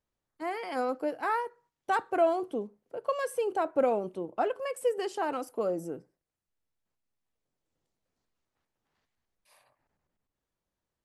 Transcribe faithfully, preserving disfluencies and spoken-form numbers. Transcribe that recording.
É, é uma coisa. Ah, tá pronto. Mas como assim tá pronto? Olha como é que vocês deixaram as coisas.